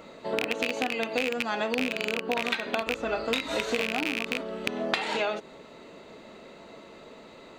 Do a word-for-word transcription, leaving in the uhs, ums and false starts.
മഴ സീസണിലൊക്കെ ഇത് നനവും ഈർപ്പമൊന്നും തട്ടാത്ത സ്ഥലത്ത് വെച്ചിരുന്നാൽ നമുക്ക് അത്യാവശ്യം